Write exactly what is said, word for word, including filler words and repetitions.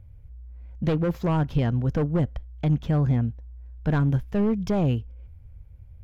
They will flog him with a whip and kill him, but on the third day